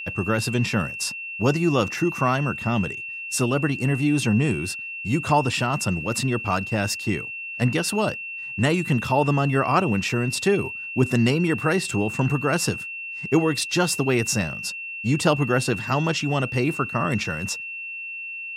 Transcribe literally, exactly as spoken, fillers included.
At Progressive Insurance. Whether you love true crime or comedy, celebrity interviews or news, you call the shots on what's in your podcast queue. And guess what? Now you can call them on your auto insurance too with the Name Your Price tool from Progressive. It works just the way it sounds. You tell Progressive how much you want to pay for car insurance,